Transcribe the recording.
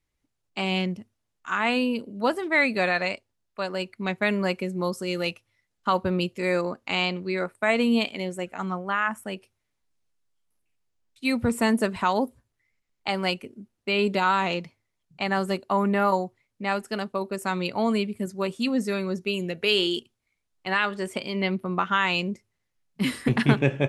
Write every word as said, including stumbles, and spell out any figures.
and I wasn't very good at it, but like my friend like is mostly like helping me through, and we were fighting it, and it was like on the last like few percents of health, and like they died, and I was like, oh no, now it's gonna focus on me only because what he was doing was being the bait, and I was just hitting him from behind.